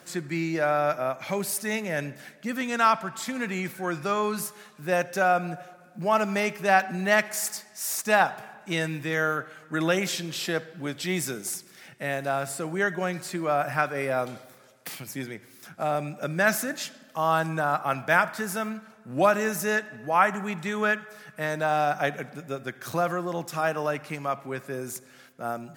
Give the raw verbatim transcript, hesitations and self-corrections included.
to be uh, uh, hosting and giving an opportunity for those that um, want to make that next step in their relationship with Jesus. And uh, so we are going to uh, have a, um, excuse me, um, a message on uh, on baptism. What is it? Why do we do it? And uh, I, the, the clever little title I came up with is um,